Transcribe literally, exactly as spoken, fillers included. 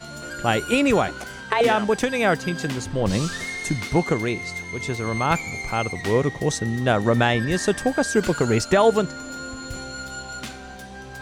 play. Anyway, hey, um, we're turning our attention this morning to Bucharest, which is a remarkable part of the world, of course, in uh, Romania. So talk us through Bucharest. Delve into